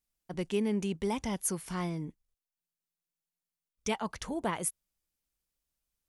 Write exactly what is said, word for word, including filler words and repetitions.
beginnen die Blätter zu fallen. Der Oktober ist